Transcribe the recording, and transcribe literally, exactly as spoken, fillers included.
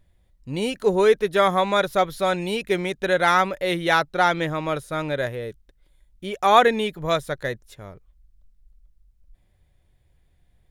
नीक होइत जँ हमर सबसँ नीक मित्र राम एहि यात्रामे हमर सङ्ग रहैत। ई आओर नीक भऽ सकैत छल।